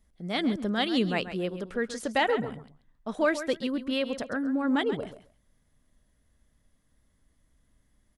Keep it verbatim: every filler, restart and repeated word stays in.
And then with the money you might be able to purchase a better one, a horse that you would be able to earn more money with.